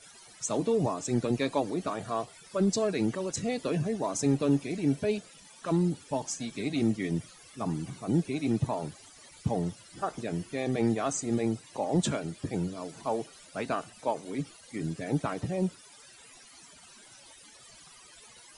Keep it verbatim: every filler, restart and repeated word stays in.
首都華盛頓嘅國會大廈運載靈柩嘅車隊喺華盛頓紀念碑、金博士紀念園、林肯紀念堂同黑人嘅命也是命廣場停留後，抵達國會圓頂大廳。